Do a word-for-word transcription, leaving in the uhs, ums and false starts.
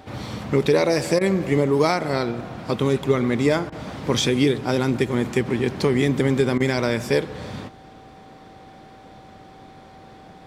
Me gustaría agradecer en primer lugar al Automóvil Club Almería por seguir adelante con este proyecto. Evidentemente también agradecer